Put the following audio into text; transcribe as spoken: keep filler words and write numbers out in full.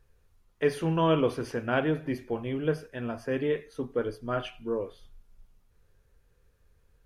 Es uno de los escenarios disponibles en la serie Super Smash Bros.